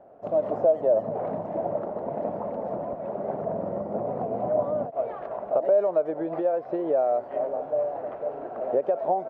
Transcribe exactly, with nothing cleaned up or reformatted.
Saint Sergueï. Tu te rappelles, on avait bu une bière ici il y a, il y a quatre ans.